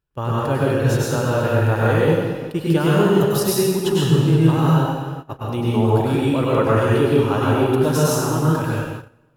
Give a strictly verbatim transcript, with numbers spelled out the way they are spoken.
बात का डर सताता रहता है कि क्या मैं अब से कुछ महीने बाद अपनी नौकरी और पढ़ाई के भारी बोझ का सामना कर